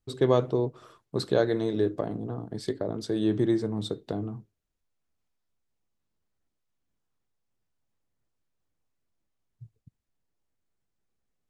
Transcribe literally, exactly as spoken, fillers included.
उसके बाद तो उसके आगे नहीं ले पाएंगे ना, इसी कारण से ये भी रीज़न हो सकता है ना।